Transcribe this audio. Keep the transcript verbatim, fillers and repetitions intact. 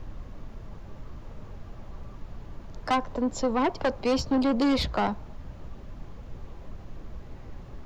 как танцевать под песню ледышка